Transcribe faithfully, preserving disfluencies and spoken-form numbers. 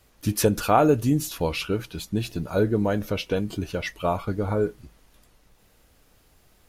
Die zentrale Dienstvorschrift ist nicht in allgemein verständlicher Sprache gehalten.